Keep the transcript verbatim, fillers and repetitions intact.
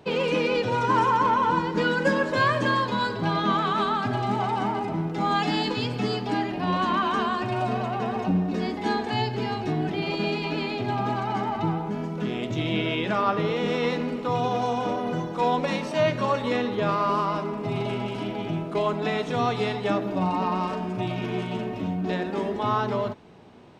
Lento come i secoli e gli anni, con le gioie e gli affanni dell'umano.